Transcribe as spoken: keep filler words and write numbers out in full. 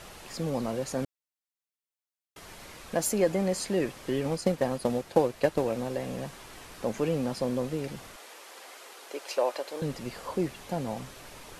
sex månader sedan. När C D:n är slut bryr hon sig inte ens om att torka tårarna längre. De får rinna som de vill. Det är klart att hon inte vill skjuta någon.